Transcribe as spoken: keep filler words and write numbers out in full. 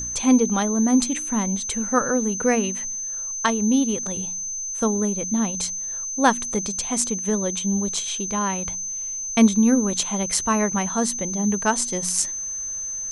tended my lamented friend to her early grave, I immediately, though late at night, left the detested village in which she died, and near which had expired my husband and Augustus.